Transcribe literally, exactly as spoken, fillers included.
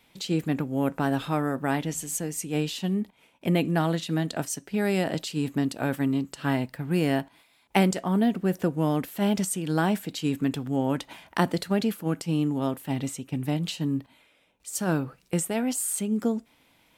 Achievement Award by the Horror Writers Association in acknowledgement of superior achievement over an entire career, and honoured with the World Fantasy Life Achievement Award at the twenty fourteen World Fantasy Convention. So, is there a single